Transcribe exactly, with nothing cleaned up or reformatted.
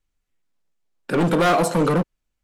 طب انت بقى اصلا جربت